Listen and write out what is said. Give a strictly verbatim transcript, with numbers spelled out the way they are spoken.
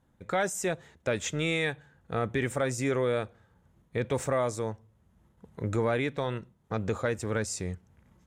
кассе, точнее, перефразируя эту фразу, говорит он: отдыхайте в России.